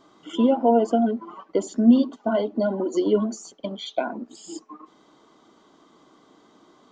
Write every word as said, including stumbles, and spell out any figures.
vier Häusern des Nidwaldner Museums in Stans.